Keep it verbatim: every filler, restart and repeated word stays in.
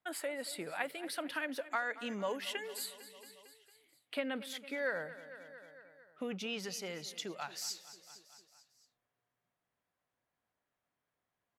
I'll say this to you. I think sometimes our emotions can obscure who Jesus is to us.